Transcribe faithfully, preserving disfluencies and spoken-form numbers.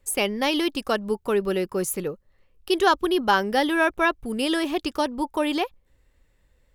চেন্নাইলৈ ticket book কৰিবলৈ কৈছিলোঁ কিন্তু আপুনি বাংগালোৰৰ পৰা পুনেলৈহে টিকট বুক কৰিলে।